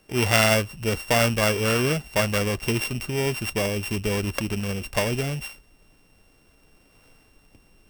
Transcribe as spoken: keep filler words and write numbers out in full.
We have the Find By Area, Find By Location tools, as well as the ability for you to manage polygons.